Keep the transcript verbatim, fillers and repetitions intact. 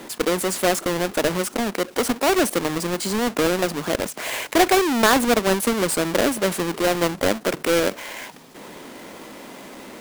experiencias feas con una pareja, es como que pues, todos las tenemos, y muchísimo peor en las mujeres. Creo que hay más vergüenza en los hombres, definitivamente, porque